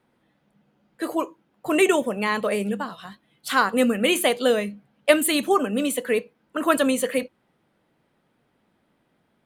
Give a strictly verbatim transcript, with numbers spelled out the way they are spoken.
คือคุณคุณได้ดูผลงานตัวเองหรือเปล่าคะฉากเนี่ยเหมือนไม่ได้เซตเลย เอ็ม ซี พูดเหมือนไม่มีสคริปต์มันควรจะมีสคริปต์